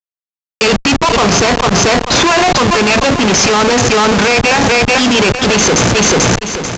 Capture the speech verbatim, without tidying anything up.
El tipo concepto, concepto suele contener definiciones, reglas, reglas y directrices.